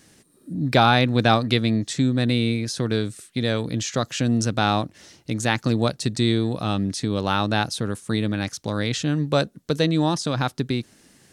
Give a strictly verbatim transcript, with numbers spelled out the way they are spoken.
guide without giving too many sort of, you know, instructions about exactly what to do um, to allow that sort of freedom and exploration. But but then you also have to be